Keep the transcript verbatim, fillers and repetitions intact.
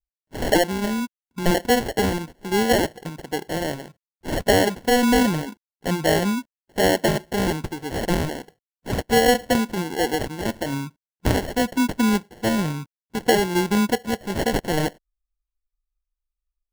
Suddenly, Method M flew up into the air, stared for a moment, and then stared back down to his helmet. Still thinking it was nothing, Method continued turn, before leaving the Professor